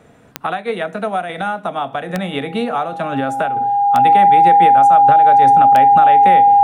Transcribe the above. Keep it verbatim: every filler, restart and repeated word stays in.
అలాగే ఎంతటి వారైనా తమ పరిధిని ఎరిగి ఆలోచనలు చేస్తారు. అందుకే బీజేపీ దశాబ్దాలుగా చేస్తున్న ప్రయత్నాలైతే